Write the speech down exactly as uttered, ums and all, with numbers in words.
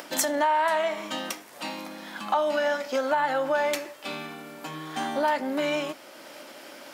Tonight, or will you lie awake like me?